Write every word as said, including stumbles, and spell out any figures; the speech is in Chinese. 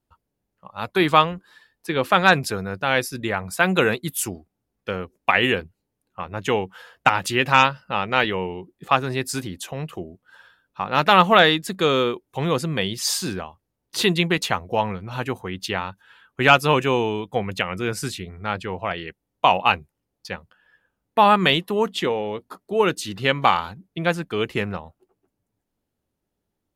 啊，对方这个犯案者呢，大概是两三个人一组的白人啊，那就打劫他啊，那有发生一些肢体冲突。好，那当然后来这个朋友是没事啊，现金被抢光了，那他就回家，回家之后就跟我们讲了这个事情，那就后来也报案，这样报案没多久，过了几天吧，应该是隔天哦。